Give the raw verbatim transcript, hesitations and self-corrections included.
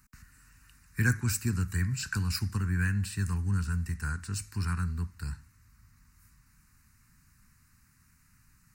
Era qüestió de temps que la supervivència d'algunes entitats es posara en dubte.